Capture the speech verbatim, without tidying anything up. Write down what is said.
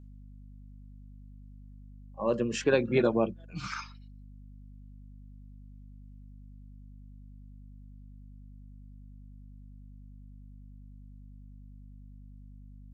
اه دي مشكلة كبيرة برضه.